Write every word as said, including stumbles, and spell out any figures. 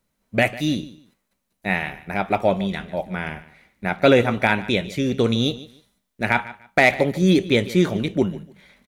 แบล็กกี้อ่านะครับแล้วพอมีหนังออกมานะครับก็เลยทำการเปลี่ยนชื่อตัวนี้นะครับแปลกตรงที่เปลี่ยนชื่อของญี่ปุ่น